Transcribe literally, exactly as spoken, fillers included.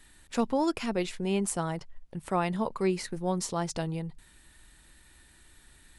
Chop all the cabbage from the inside and fry in hot grease with one sliced onion.